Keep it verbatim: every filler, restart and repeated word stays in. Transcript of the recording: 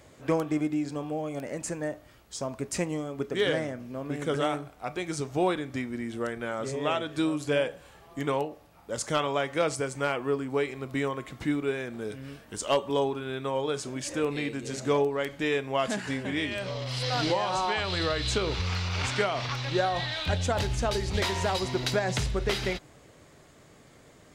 doing D V Ds no more. You're on the internet. So I'm continuing with the yeah, glam. You know what I mean? Because I, I think it's avoiding D V Ds right now. There's yeah. a lot of dudes that, you know, that's kind of like us, that's not really waiting to be on the computer and the, mm-hmm. it's uploaded and all this, and we still need to yeah. just go right there and watch a D V D. yeah. You all family right too. Let's go. Yo, I tried to tell these niggas I was the best, but they think